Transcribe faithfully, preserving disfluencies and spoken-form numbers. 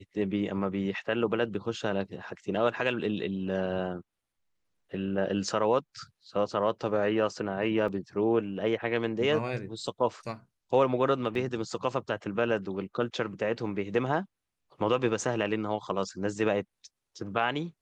بي اما بيحتلوا بلد بيخش على حاجتين. اول حاجه ال ال ال الثروات، سواء ثروات طبيعيه صناعيه بترول اي حاجه من ديت، الموارد. والثقافه. صح. هو مجرد ما بيهدم الثقافه بتاعت البلد والكالتشر بتاعتهم بيهدمها، الموضوع بيبقى سهل عليه ان هو خلاص الناس دي بقت تتبعني